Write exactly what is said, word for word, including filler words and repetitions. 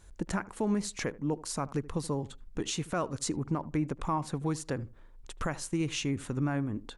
The tactful Miss Tripp looked sadly puzzled, but she felt that it would not be the part of wisdom to press the issue for the moment.